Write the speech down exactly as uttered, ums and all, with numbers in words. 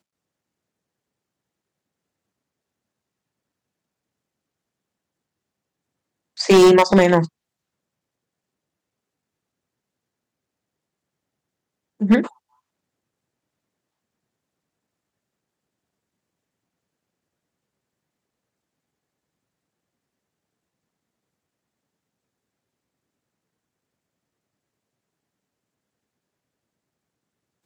Sí, más o menos. Ujú.